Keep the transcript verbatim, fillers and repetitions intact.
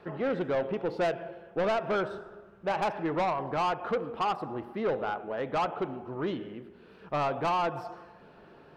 Years ago, people said, well, that verse, that has to be wrong. God couldn't possibly feel that way. God couldn't grieve. Uh, God's